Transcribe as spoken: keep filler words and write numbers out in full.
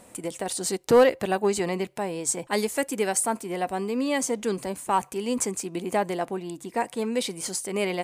del terzo settore per la coesione del paese. Agli effetti devastanti della pandemia si è aggiunta infatti l'insensibilità della politica che invece di sostenere le